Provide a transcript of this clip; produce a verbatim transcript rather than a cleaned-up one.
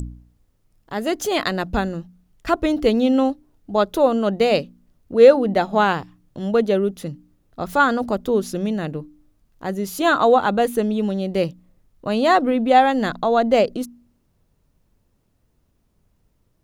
Adze kye anapa no, kapintanyi no bɔtoo no dɛ weewu da hɔ a mbogya rutun. Ɔfaa no kɔtoo Sumina do. Adzesua a ɔwɔ abasɛm yi mu nye dɛ, ɔnyɛ aber biara na ɔwɔ dɛ